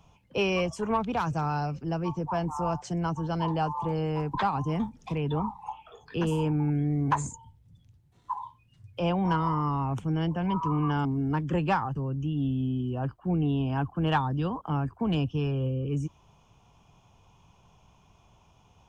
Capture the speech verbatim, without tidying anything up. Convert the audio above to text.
E su Roma Pirata l'avete penso accennato già nelle altre puntate, credo. E, um, è una fondamentalmente un, un aggregato di alcuni, alcune radio, alcune che esistono